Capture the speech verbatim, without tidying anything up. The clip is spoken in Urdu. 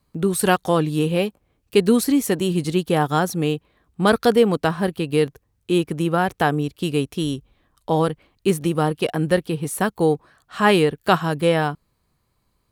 دوسرا قول یہ ہے کہ دوسری صدی ہجری کے آغاز میں مرقد مطہر کے گرد ایک دیوار تعمیر کی گئی تھی اور اس دیوار کے اندر کے حصہ کو حائر کہا گیا ۔